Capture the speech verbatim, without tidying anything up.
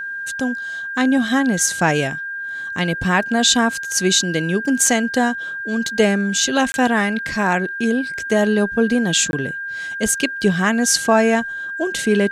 Ein Johannisfeier, eine Partnerschaft zwischen dem Jugendcenter und dem Schülerverein Karl Ilg der Leopoldina-Schule. Es gibt Johannisfeuer und viele